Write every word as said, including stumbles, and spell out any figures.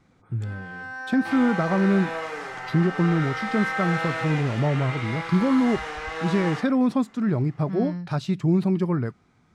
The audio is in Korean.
네. 챔스 나가면은 중계권료 뭐 출전 수당해서 그런 게 어마어마하거든요. 그걸로 이제 새로운 선수들을 영입하고 음. 다시 좋은 성적을 내,